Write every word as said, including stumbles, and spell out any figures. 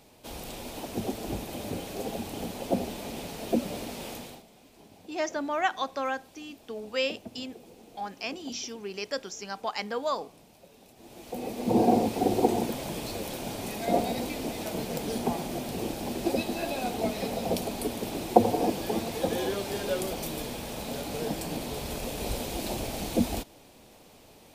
He has the moral authority to weigh in on any issue related to Singapore and the world.